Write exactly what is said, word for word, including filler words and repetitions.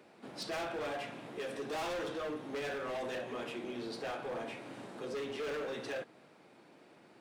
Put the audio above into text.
Stopwatch, if the dollars don't matter all that much, you can use a stopwatch because they generally tend